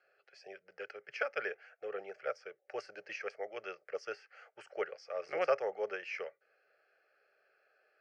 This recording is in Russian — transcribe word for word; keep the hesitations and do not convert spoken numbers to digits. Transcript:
То есть они до этого печатали на уровне инфляции. После две тысячи восьмого года этот процесс ускорился, а с две тысячи двадцатого года еще.